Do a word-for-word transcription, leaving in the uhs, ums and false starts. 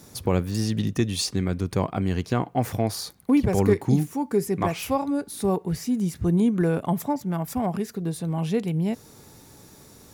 c'est pour la visibilité du cinéma d'auteur américain en France. Oui, parce qu'il faut que ces marche. plateformes soient aussi disponibles en France, mais enfin, on risque de se manger les miettes.